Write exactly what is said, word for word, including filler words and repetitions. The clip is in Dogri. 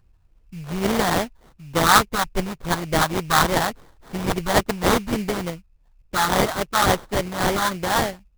जिले बैंक अपनी खरीदारी बारे फीडबैक नहीं दिंदे न तां हताश करने आह्ला होंदा ऐ।